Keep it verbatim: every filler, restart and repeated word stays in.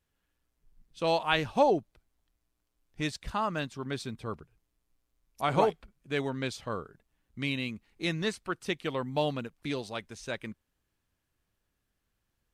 So I hope his comments were misinterpreted. I right. hope they were misheard, meaning in this particular moment it feels like the second